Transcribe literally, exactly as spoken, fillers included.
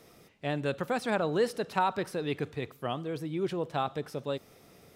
And the professor had a list of topics that we could pick from. There's the usual topics of like